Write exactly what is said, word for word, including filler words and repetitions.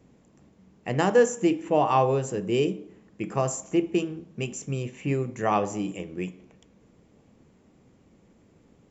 another sleep four hours a day because sleeping makes me feel drowsy and weak